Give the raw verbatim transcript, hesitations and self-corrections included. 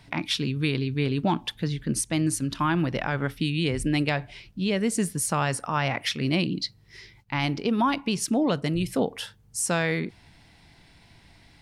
actually really, really want, because you can spend some time with it over a few years and then go, yeah, this is the size I actually need. And it might be smaller than you thought. So